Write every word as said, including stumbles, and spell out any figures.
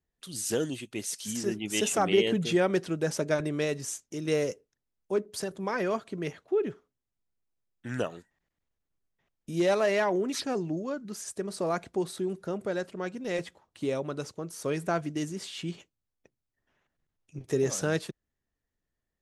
muitos anos de pesquisa, de Você sabia que o investimento. diâmetro dessa Ganymedes ele é oito por cento maior que Mercúrio? Não. E ela é a única lua do sistema solar que possui um campo eletromagnético, que é uma das condições da vida existir. Olha, Interessante.